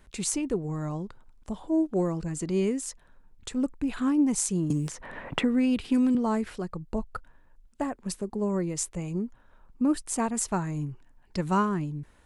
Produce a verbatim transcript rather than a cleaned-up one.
to see the world, the whole world as it is, to look behind the scenes, to read human life like a book, that was the glorious thing, most satisfying, divine.